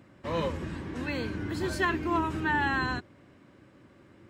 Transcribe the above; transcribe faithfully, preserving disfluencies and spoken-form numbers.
اوه وي باش نشاركوهم